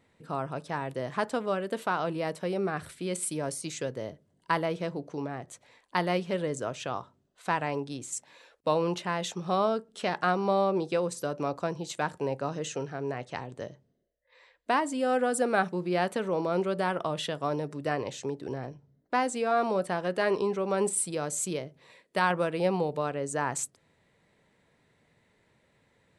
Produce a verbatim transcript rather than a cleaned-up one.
کارها کرده، حتی وارد فعالیت‌های مخفی سیاسی شده، علیه حکومت، علیه رضاشاه، فرنگیس، با اون چشم‌ها که اما میگه استاد ماکان هیچ وقت نگاهشون هم نکرده. بعضیا راز محبوبیت رمان رو در عاشقانه بودنش میدونن. بعضیا هم معتقدن این رمان سیاسیه، درباره مبارزه است.